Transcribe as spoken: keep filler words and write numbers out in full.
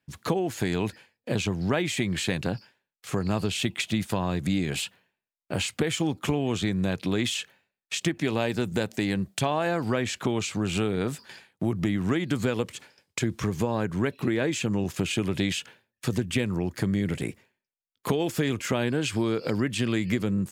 Caulfield as a racing centre for another sixty-five years. A special clause in that lease stipulated that the entire racecourse reserve would be redeveloped to provide recreational facilities for the general community. Caulfield trainers were originally given